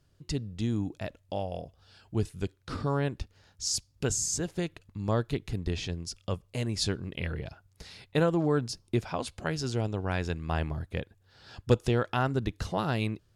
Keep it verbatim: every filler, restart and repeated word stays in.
to do at all with the current specific market conditions of any certain area. In other words, if house prices are on the rise in my market, but they're on the decline